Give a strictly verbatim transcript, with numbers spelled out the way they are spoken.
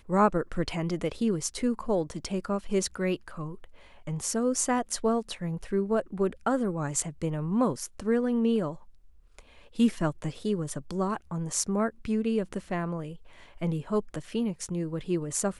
Robert pretended that he was too cold to take off his greatcoat, and so sat sweltering through what would otherwise have been a most thrilling meal. He felt that he was a blot on the smart beauty of the family, and he hoped the phoenix knew what he was suffering